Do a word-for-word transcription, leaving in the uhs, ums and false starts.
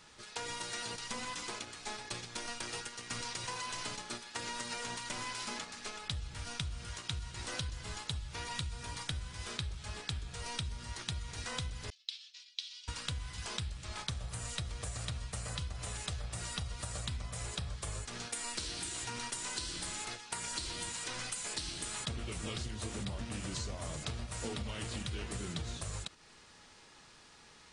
The blessings of the Marquis de Sade, almighty dividends.